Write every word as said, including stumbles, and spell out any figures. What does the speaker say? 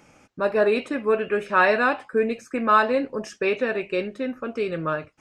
Margarete wurde durch Heirat Königsgemahlin und später Regentin von Dänemark.